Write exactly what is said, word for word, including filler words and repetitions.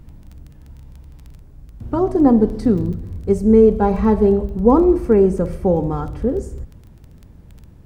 Filter number two is made by having one phrase of four mantras